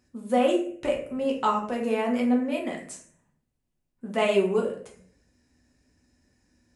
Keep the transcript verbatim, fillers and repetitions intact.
They'd pick me up again in a minute. They would.